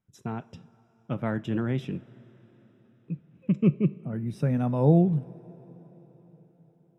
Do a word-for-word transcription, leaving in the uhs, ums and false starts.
It's not of our generation. Are you saying I'm old?